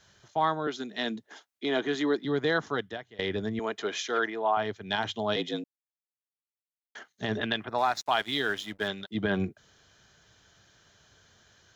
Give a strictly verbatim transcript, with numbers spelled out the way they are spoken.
farmers and, and you know, because you were you were there for a decade, and then you went to Assurity Life and National Agent, and and then for the last five years you've been you've been